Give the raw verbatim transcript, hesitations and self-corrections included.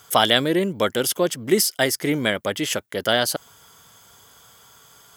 फाल्यां मेरेन butterscotch bliss ice cream मेळपाची शक्यताय आसा ?